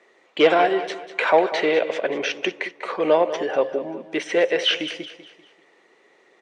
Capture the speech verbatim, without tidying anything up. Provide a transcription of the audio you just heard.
Gerald kaute auf einem Stück Knorpel herum, bis er es schließlich